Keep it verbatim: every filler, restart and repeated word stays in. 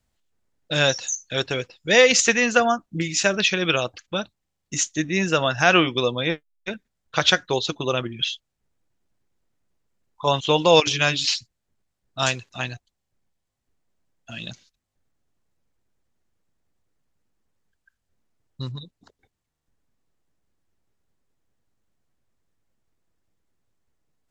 Evet, evet, evet. Ve istediğin zaman bilgisayarda şöyle bir rahatlık var. İstediğin zaman her uygulamayı kaçak da olsa kullanabiliyorsun. Konsolda orijinalcisin. Aynen, aynen, aynen. Hı hı.